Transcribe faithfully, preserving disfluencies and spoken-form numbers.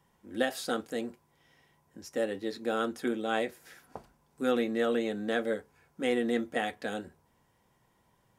left something instead of just gone through life willy-nilly and never made an impact on